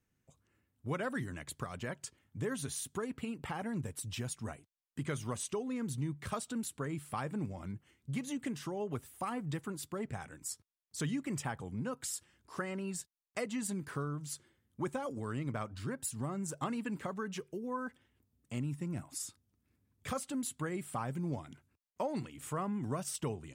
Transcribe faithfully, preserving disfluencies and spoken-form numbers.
Whatever your next project, there's a spray paint pattern that's just right. Because Rust-Oleum's new Custom Spray five in one gives you control with five different spray patterns. So you can tackle nooks, crannies, edges, and curves without worrying about drips, runs, uneven coverage, or anything else. Custom Spray five in one. Only from Rust-Oleum.